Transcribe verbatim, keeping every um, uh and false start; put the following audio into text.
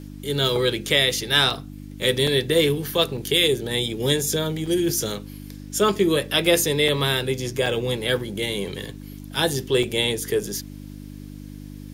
you know, really cashing out. At the end of the day, who fucking cares, man? You win some, you lose some. Some people, I guess in their mind, they just gotta win every game, man. I just play games because it's